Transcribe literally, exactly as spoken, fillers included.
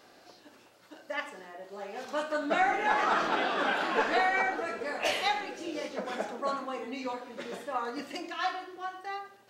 That's an added layer. But the murder, murder, every teenager wants to run away to New York and be a star. You think I didn't want that?